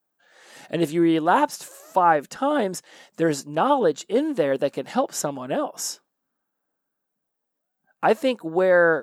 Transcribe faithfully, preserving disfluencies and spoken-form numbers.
And if you relapsed five times, there's knowledge in there that can help someone else. I think where